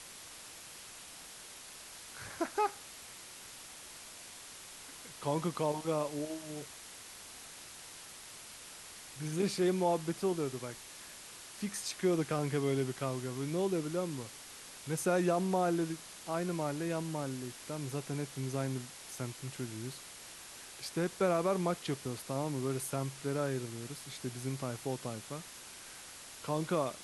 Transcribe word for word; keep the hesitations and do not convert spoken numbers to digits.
Kanka kavga. Oo. Bizde şey muhabbeti oluyordu bak. Fix çıkıyordu kanka böyle bir kavga. Bu ne oluyor biliyor musun? Mesela yan mahalle, aynı mahalle yan mahalle. Tamam mı? Zaten hepimiz aynı semtin çocuğuyuz. İşte hep beraber maç yapıyoruz, tamam mı? Böyle semtlere ayrılıyoruz. İşte bizim tayfa o tayfa. Kanka